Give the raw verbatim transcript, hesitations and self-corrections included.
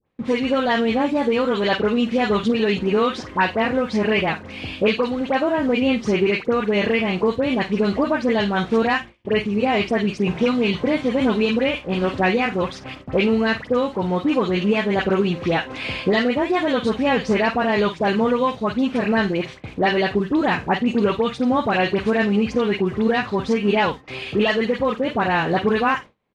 Concedido la Medalla de Oro de la Provincia dos mil veintidós a Carlos Herrera. El comunicador almeriense, director de Herrera en COPE, nacido en Cuevas de la Almanzora, recibirá esta distinción el trece de noviembre en Los Gallardos, en un acto con motivo del Día de la Provincia. La medalla de lo social será para el oftalmólogo Joaquín Fernández, la de la cultura, a título póstumo, para el que fuera ministro de Cultura José Guirao, y la del deporte para la prueba